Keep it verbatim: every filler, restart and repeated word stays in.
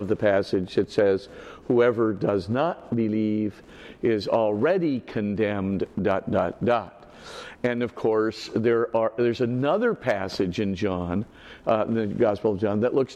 of the passage, it says, whoever does not believe is already condemned, dot, dot, dot. And of course, there are there's another passage in John, uh, in the Gospel of John, that looks